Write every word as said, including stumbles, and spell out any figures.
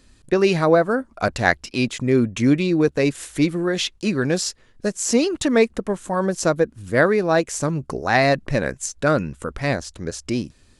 Billy, however, attacked each new duty with a feverish eagerness that seemed to make the performance of it very like some glad penance done for past misdeed.